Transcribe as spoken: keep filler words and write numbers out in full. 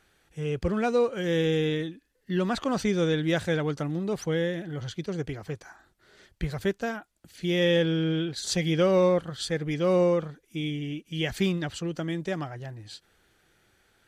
Eh, por un lado, eh, lo más conocido del viaje de la Vuelta al Mundo fue los escritos de Pigafetta. Pigafetta, fiel seguidor, servidor y, y afín absolutamente a Magallanes.